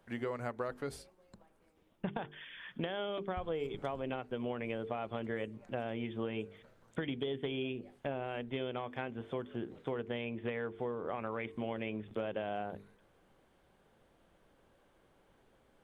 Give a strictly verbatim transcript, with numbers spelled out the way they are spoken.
Do you go and have breakfast? No, probably probably not the morning of the five hundred. Uh, usually pretty busy uh, doing all kinds of sorts of sort of things there for on our race mornings, but uh,